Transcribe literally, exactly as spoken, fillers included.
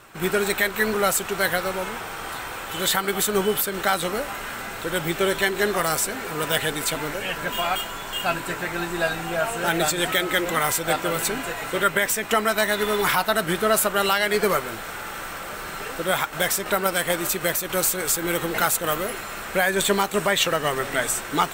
ভিতরে যে ক্যানক্যানগুলো আছে একটু দেখা দাও বাবু। এটা সামনে পিছনে হুবহুব সেম কাজ হবে। তো এটা ভিতরে ক্যানক্যান করা আছে, আমরা দেখাই দিচ্ছি আপনাদের। আর নিচে যে ক্যানক্যান করা আছে দেখতে পাচ্ছেন। তো এটা ব্যাক সাইডটা আমরা দেখা দেবো এবং হাতাটা ভিতরে আছে, আপনারা লাগাই নিতে পারবেন। তো এটা ব্যাক সাইডটা আমরা দেখাই দিচ্ছি। ব্যাক সাইডটা সেম এরকম কাজ করা হবে। প্রাইস হচ্ছে মাত্র বাইশশো টাকা হবে প্রাইস মাত্র।